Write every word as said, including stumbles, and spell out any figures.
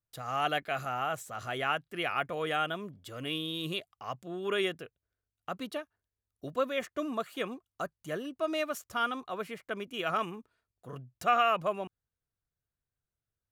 चालकः सहयात्रिआटोयानं जनैः अपूरयत्, अपि च उपवेष्टुं मह्यम् अत्यल्पमेव स्थानम् अवशिष्टमिति अहं क्रुद्धः अभवम्।